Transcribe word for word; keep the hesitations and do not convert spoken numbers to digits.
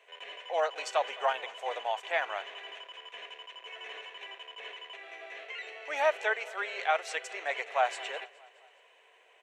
Or at least I'll be grinding for them off camera. We have thirty-three out of sixty Mega Class chip.